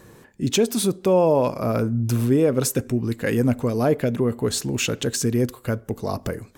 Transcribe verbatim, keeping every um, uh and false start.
I često su to uh, dvije vrste publika, jedna koja lajka, druga koja sluša, čak se rijetko kad poklapaju.